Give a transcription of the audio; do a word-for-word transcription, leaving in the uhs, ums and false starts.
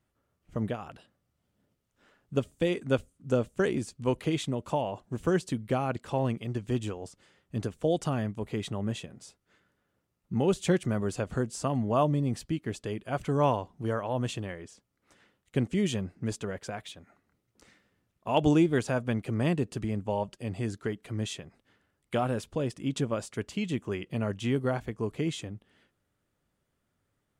from God. The, fa- the, the phrase vocational call refers to God calling individuals into full-time vocational missions. Most church members have heard some well-meaning speaker state, "After all, we are all missionaries." Confusion misdirects action. All believers have been commanded to be involved in His Great Commission. God has placed each of us strategically in our geographic location